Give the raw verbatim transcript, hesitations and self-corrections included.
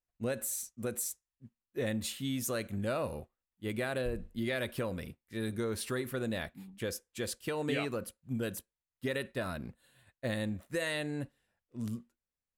let's let's. And she's like, no, you gotta you gotta kill me. Go straight for the neck. Just just kill me. Yeah. Let's let's get it done. And then